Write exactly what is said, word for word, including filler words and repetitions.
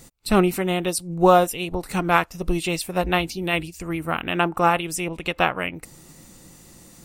Tony Fernandez was able to come back to the Blue Jays for that nineteen ninety-three run, and I'm glad he was able to get that ring.